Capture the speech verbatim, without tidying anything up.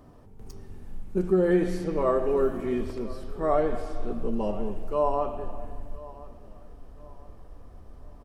The grace of our Lord Jesus Christ and the love of God